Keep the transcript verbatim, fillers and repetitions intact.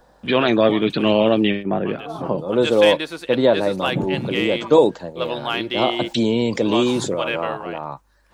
ပြောနိုင်သွားပြီလို့ကျွန်တော်တော့မြင်ပါတယ်ဗျဟုတ်လို့ဆိုတော့တတိယ line မှာကလေးကတော့ခံရတယ်ဒါအပြင်ကလေးဆိုတော့ဟာ